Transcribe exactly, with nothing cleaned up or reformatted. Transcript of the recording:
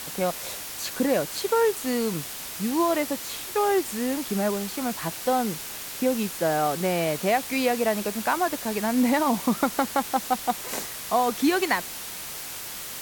같아요. 그래요. 칠월쯤 유월에서 칠월쯤 김할고에서 시험을 봤던 기억이 있어요. 네, 대학교 이야기라니까 좀 까마득하긴 한데요. 어, 기억이 납.